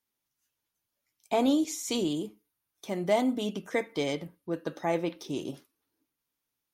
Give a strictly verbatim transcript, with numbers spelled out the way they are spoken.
Any "C" can then be decrypted with the private key.